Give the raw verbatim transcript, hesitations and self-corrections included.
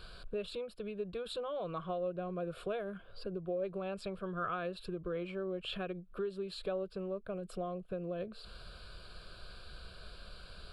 "There seems to be the deuce and all in the hollow down by the flare," said the boy, glancing from her eyes to the brazier, which had a grisly skeleton look on its long, thin legs.